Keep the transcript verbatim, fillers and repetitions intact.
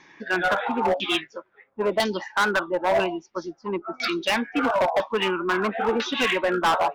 Durante l'artico di utilizzo, prevedendo standard e regole di esposizione più stringenti rispetto a quelli normalmente previsti per gli open data.